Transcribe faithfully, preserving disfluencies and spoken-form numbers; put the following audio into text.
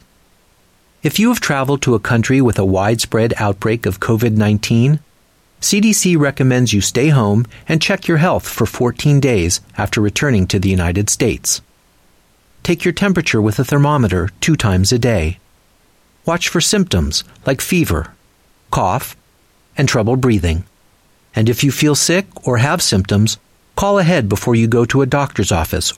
If you have traveled to a country with a widespread outbreak of covid nineteen, C D C recommends you stay home and check your health for fourteen days after returning to the United States. Take your temperature with a thermometer two times a day. Watch for symptoms like fever, cough, and trouble breathing. And if you feel sick or have symptoms, call ahead before you go to a doctor's office